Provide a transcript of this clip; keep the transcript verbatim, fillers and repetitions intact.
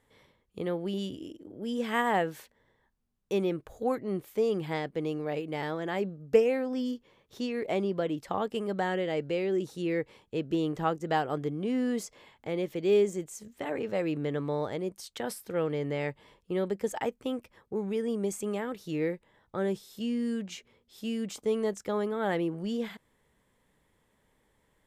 You know, we we have an important thing happening right now, and I barely hear anybody talking about it. I barely hear it being talked about on the news, and if it is, it's very, very minimal, and it's just thrown in there, you know, because I think we're really missing out here on a huge, huge thing that's going on. I mean, we